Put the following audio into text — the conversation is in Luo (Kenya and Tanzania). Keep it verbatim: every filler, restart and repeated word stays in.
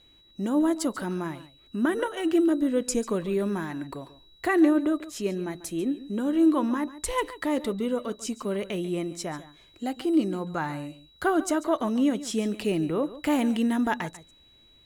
Nowacho kamae, mano e gima biro tieko riyo ma an-go. Kane odok chien matin, noringo matek kaeto biro ochikore e yien cha, lakini nobaye. Ka ochako ong'iyo chien kendo, ka en gi namba achiel.